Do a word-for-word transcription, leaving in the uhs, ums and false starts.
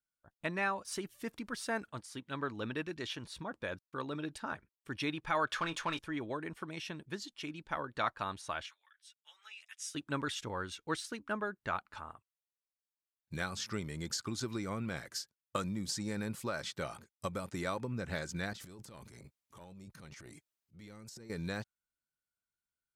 And now, save fifty percent on Sleep Number limited edition smart beds for a limited time. For J D Power twenty twenty-three award information, visit j d power dot com slash awards. Only at Sleep Number stores or sleep number dot com. Now streaming exclusively on Max, a new C N N flash doc about the album that has Nashville talking. Call Me Country. Beyonce and Nashville.